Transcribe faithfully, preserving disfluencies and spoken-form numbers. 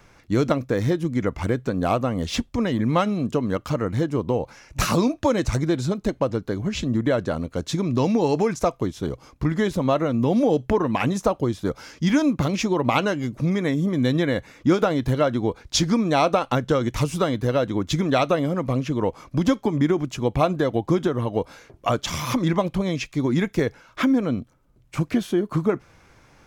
여당 때 해주기를 바랬던 야당의 십분의 일만 좀 역할을 해줘도 다음번에 자기들이 선택받을 때 훨씬 유리하지 않을까. 지금 너무 업을 쌓고 있어요. 불교에서 말하는 너무 업보를 많이 쌓고 있어요. 이런 방식으로 만약에 국민의힘이 내년에 여당이 돼가지고 지금 야당, 아, 저기 다수당이 돼가지고 지금 야당이 하는 방식으로 무조건 밀어붙이고 반대하고 거절을 하고 아, 참 일방통행시키고 이렇게 하면은 좋겠어요? 그걸